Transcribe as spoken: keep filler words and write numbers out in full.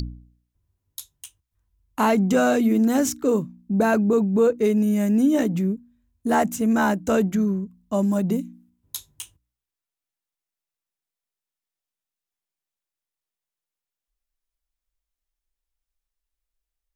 Àjọ UNESCO gba gbogbo ènìyàn níyànjú láti máa tọ́jú ọmọdé.